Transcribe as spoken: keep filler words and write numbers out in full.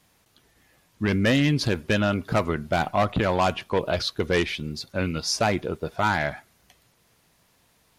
Remains have been uncovered by archaeological excavations on the site of the fire.